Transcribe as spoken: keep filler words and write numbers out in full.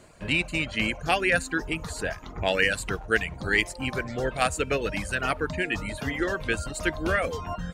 D T G Polyester Ink Set. Polyester printing creates even more possibilities and opportunities for your business to grow.